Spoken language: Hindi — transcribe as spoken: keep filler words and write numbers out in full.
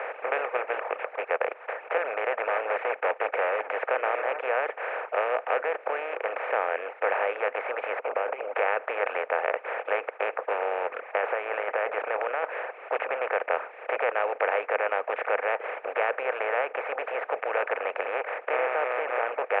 बिल्कुल बिल्कुल ठीक है भाई। चल मेरे दिमाग में से एक टॉपिक है जिसका नाम है कि यार अ, अगर कोई इंसान पढ़ाई या किसी भी चीज़ के बाद एक गैप ईयर लेता है, लाइक एक वो ऐसा ये लेता है जिसमें वो ना कुछ भी नहीं करता, ठीक है, ना वो पढ़ाई कर रहा है ना कुछ कर रहा है, गैप ईयर ले रहा है किसी भी चीज़ को पूरा करने के लिए, तेरे हिसाब से इंसान को